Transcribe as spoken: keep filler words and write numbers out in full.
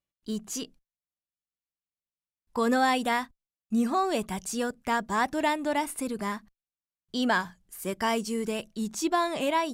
いち、この間、日本へ立ち寄ったバートランド・ラッセルが、今、世界中で一番偉い